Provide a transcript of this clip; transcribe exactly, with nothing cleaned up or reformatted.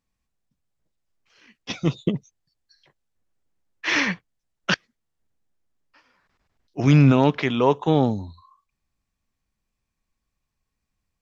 Uy, no, qué loco.